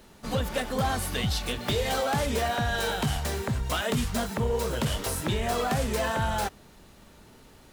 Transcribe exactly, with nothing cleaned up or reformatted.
Любовь, как ласточка белая, парит над городом смелая.